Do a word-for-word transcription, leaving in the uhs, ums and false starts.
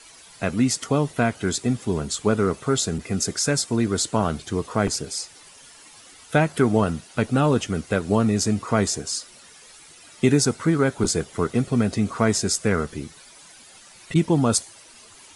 At least twelve factors influence whether a person can successfully respond to a crisis. Factor one. Acknowledgement that one is in crisis. It is a prerequisite for implementing crisis therapy. People must